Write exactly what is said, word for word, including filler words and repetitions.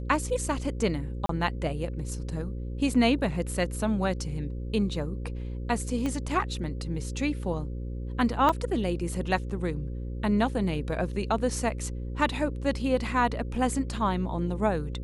As he sat at dinner on that day at Mistletoe, his neighbour had said some word to him, in joke, as to his attachment to Miss Trefoil, and after the ladies had left the room, another neighbour of the other sex had hoped that he had had a pleasant time on the road.